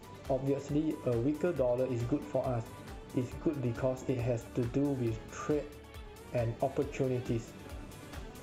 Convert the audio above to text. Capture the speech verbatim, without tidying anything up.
Obviously, a weaker dollar is good for us. It's good because it has to do with trade and opportunities.